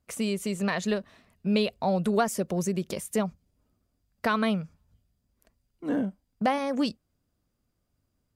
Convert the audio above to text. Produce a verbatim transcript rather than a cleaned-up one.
ces, ces images-là. Mais on doit se poser des questions. Quand même. Non. Ben oui.